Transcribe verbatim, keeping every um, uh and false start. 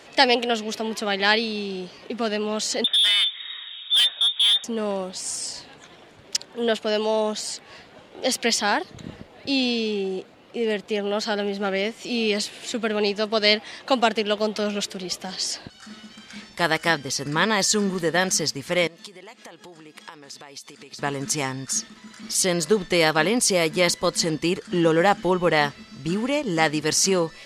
También que nos gusta mucho bailar y, y podemos... Nos, nos podemos expresar y, y divertirnos a la misma vez y es súper bonito poder compartirlo con todos los turistas. Cada cap de setmana és un grup de danses diferent qui delecta el públic amb els balls típics valencians. Sens dubte, a València ja es pot sentir l'olor a pólvora, viure la diversió